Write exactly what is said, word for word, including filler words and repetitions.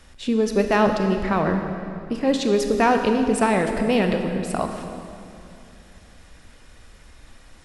She was without any power, because she was without any desire of command over herself.